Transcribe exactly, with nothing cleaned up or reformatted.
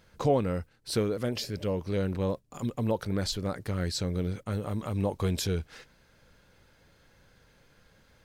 corner, so that eventually the dog learned, well, I'm, I'm not going to mess with that guy, so I'm going to, I'm, I'm not going to